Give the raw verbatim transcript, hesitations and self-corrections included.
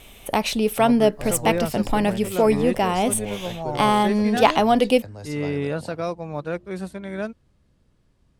actually from the perspective and point of view for you guys. And yeah, I want to give...